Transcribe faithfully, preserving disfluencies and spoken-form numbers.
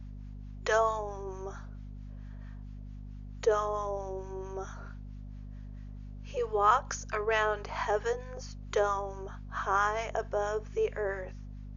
dome, dome. He walks around heaven's dome high above the earth.